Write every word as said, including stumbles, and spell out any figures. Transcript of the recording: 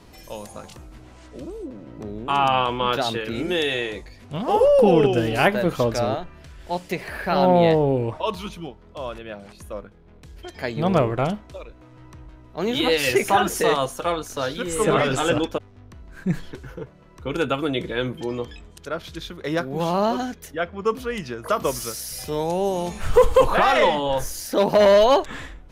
O, tak. Uuu. A, macie jumping. Myk. O kurde, jak Steczka. Wychodzą? O ty chamie. O. Odrzuć mu. O, nie miałeś, sorry. No dobra. Sorry. On już yeah, ma trzy salsa, salsa, yeah. Ale nuta. Kurde, dawno nie grałem w Uno. Strasznie szybko. Ej, jak, mu, jak mu dobrze idzie? Za dobrze. Co? O, halo! Co?